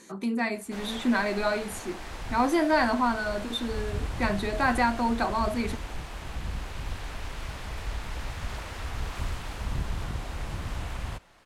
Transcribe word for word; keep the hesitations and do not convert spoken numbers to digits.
定在一起，就是去哪里都要一起。然后现在的话呢，就是感觉大家都找到了自己。